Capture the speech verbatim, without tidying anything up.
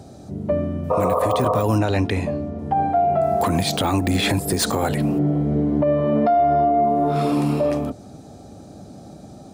మన ఫ్యూచర్ బాగుండాలంటే కొన్ని స్ట్రాంగ్ డిసిషన్స్ తీసుకోవాలి.